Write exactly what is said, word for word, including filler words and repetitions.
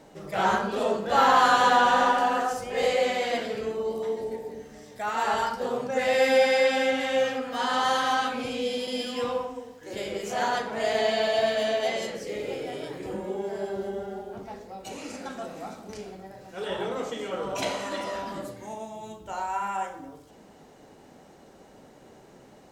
Canto un pas per tu, canto per mio, che salvezze tu. Allora, loro signore. Montagno,